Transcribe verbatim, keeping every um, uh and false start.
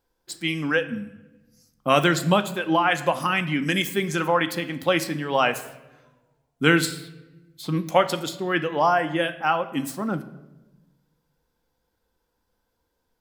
It's being written. Uh, there's much that lies behind you, many things that have already taken place in your life. There's some parts of the story that lie yet out in front of you.